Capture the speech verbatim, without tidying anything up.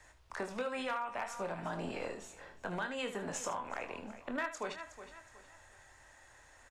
Because really, y'all, that's where the money is. The money is in the songwriting. And that's where